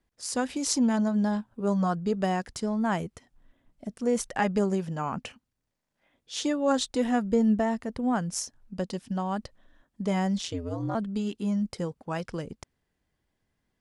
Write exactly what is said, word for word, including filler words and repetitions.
Sofia Semyonovna will not be back till night. At least I believe not. She was to have been back at once, but if not, then she will not be in till quite late.